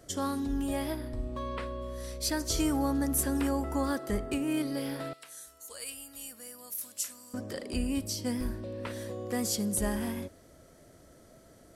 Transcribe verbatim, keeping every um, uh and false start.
庄严，想起我们曾有过的依恋，回忆你为我付出的一切，但现在